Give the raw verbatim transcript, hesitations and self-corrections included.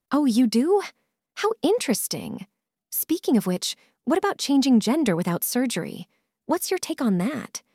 Oh, you do? How interesting. Speaking of which, what about changing gender without surgery? What's your take on that?